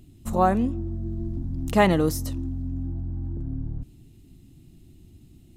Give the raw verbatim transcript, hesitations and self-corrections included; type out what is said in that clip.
Freuen? Keine Lust.